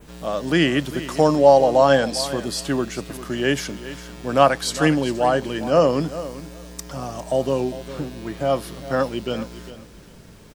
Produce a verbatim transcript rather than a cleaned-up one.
uh, lead the Cornwall Alliance for the Stewardship of Creation. We're not extremely widely known, uh, although we have apparently been